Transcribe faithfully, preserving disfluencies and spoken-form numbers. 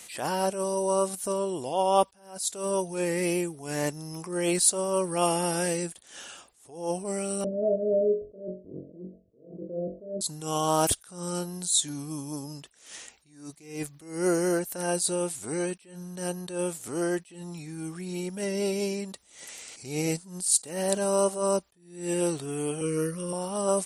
Shadow of the law passed away when grace arrived, for life was not consumed. You gave birth as a virgin, and a virgin you remained, instead of a pillar of